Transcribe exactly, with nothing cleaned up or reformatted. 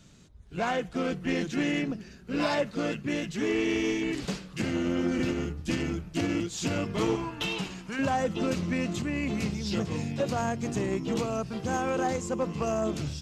Life could be a dream, life could be a dream. Do, do, do, do, shaboom. Life could be a dream if I could take you up in paradise up above.